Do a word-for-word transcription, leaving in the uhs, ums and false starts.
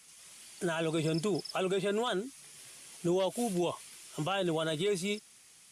na allocation two. Allocation one ni wakubwa ambaye ni wanajeshi